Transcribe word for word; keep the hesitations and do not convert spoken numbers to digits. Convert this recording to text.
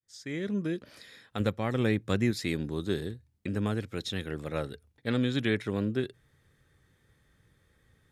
சேர்ந்து அந்த பாடலை பதிவு செய்யும்போது, இந்த மாதிரி பிரச்சனைகள் வராது. ஏன்னா மியூசிக் டைரக்டர் வந்து